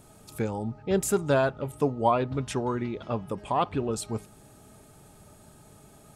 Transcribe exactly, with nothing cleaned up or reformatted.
film and to that of the wide majority of the populace with